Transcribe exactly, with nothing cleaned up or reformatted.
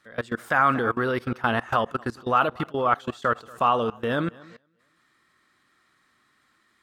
as your founder really can kind of help, because a lot of people will actually start to follow them